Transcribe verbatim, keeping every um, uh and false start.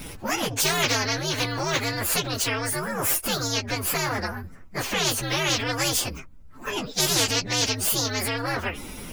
What it jarred on him even more than the signature was a little sting he had been silent on. The phrase married relation. What an idiot it made him seem as her lover.